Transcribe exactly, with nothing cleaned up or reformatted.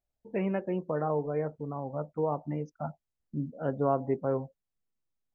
तो कहीं ना कहीं पढ़ा होगा या सुना होगा, तो आपने इसका अ, जवाब दे पाए हो।